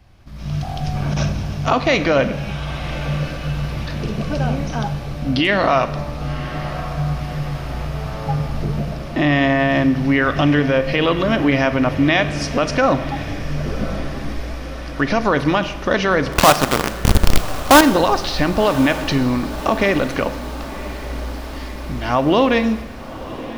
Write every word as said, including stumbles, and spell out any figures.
Okay, good. Gear up. Gear up. And we're under the payload limit. We have enough nets. Let's go. Recover as much treasure as possible. Find the lost temple of Neptune. Okay, let's go. Now loading.